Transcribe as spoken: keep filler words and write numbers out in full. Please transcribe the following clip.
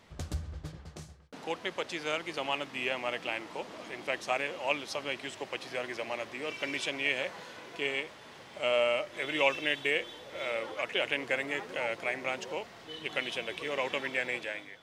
Court ने पच्चीस हज़ार की ज़मानत दी है हमारे क्लाइंट को। इनफैक्ट सारे ऑल सब एक्यूज़ को पच्चीस हज़ार की ज़मानत दी है और कंडीशन ये है कि एवरी ऑल्टरनेट डे अटेंड करेंगे क्राइम ब्रांच को, ये कंडीशन रखी है और आउट ऑफ इंडिया नहीं जाएंगे।